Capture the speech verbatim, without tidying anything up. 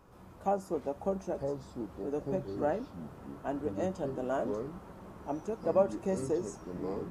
cancelled the contract cancelled the with the Peg Prime and re-entered the land. I'm talking about cases